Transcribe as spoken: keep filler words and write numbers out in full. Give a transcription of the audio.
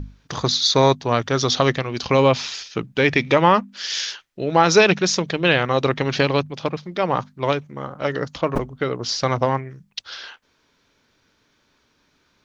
تخصصات وهكذا. اصحابي كانوا بيدخلوها بقى في بداية الجامعة، ومع ذلك لسه مكملة يعني، اقدر اكمل فيها لغاية ما اتخرج من الجامعة، لغاية ما اجي اتخرج وكده. بس انا طبعا